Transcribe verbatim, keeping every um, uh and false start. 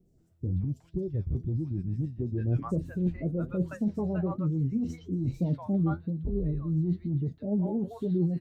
Sur Boosted va proposer des visites de démarche. Ça fait à peu près cinq cent cinquante visites. Ils sont en train de tomber à des visites de en gros sur les